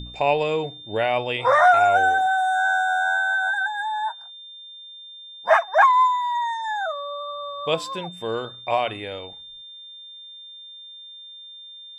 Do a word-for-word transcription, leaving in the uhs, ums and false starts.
Apollo Rally Owl. Bustin' Fur Audio.